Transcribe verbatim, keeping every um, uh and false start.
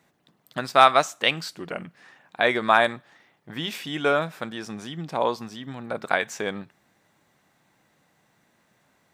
Und zwar, was denkst du denn allgemein, wie viele von diesen siebentausendsiebenhundertdreizehn